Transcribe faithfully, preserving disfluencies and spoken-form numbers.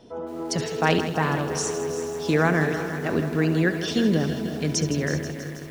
to fight battles here on earth that would bring your kingdom into the earth.